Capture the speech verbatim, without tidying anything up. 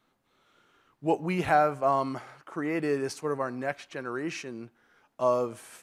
What we have um, created is sort of our next generation of